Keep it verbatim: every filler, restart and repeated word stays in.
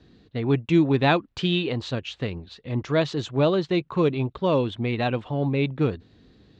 They would do without tea and such things, and dress as well as they could in clothes made out of homemade goods.